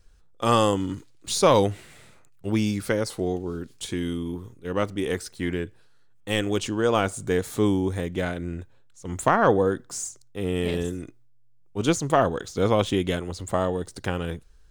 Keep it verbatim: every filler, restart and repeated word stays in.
Um, so we fast forward to they're about to be executed, and what you realize is that Fu had gotten some fireworks and yes. well, just some fireworks. That's all she had gotten was some fireworks to kind of